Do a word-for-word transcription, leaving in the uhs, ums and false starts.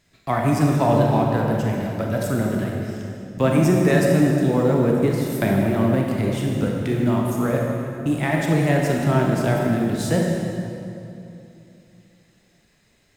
All right, he's in the closet, locked up and chained up, but that's for another day. But he's in Destin, Florida with his family on vacation, but do not fret. He actually had some time this afternoon to sit